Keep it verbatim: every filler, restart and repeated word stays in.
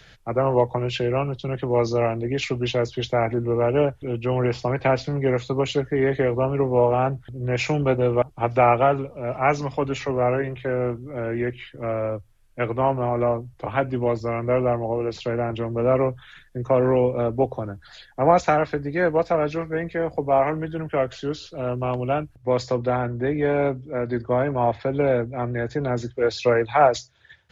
عدم واکنش ایران میتونه که بازدارندگیش رو بیش از پیش تحلیل ببره، جمهوری اسلامی تصمیم گرفته باشه که یک اقدامی رو واقعا نشون بده و حداقل عزم خودش رو برای اینکه یک اقدام حالا تا حدی بازدارنده رو در مقابل اسرائیل انجام بده رو این کار رو بکنه. اما از طرف دیگه با توجه به اینکه خب به هر حال میدونیم که آکسیوس معمولا بازتاب دهنده دیدگاه‌های محافل امنیتی نزدیک به اسرائیل هست،